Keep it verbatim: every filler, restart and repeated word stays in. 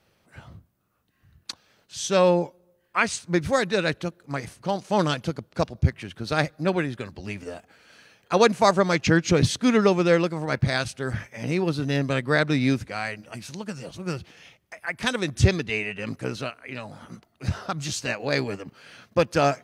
So I, before I did, I took my phone out and took a couple pictures because I nobody's going to believe that. I wasn't far from my church, so I scooted over there looking for my pastor, and he wasn't in, but I grabbed a youth guy, and I said, look at this, look at this. I, I kind of intimidated him because, uh, you know, I'm just that way with him. But uh,